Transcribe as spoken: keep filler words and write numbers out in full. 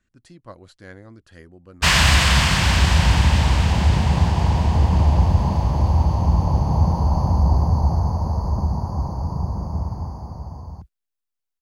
The teapot was standing on the table, but not...